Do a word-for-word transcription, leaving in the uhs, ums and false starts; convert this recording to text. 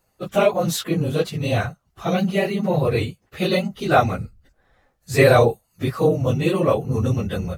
Uttara on screen नुजाथिनाया फालांगियारि महरै फेलें किलामोन, जेराव बिखौ मोननै र'लाव नुनो मोनदोंमोन।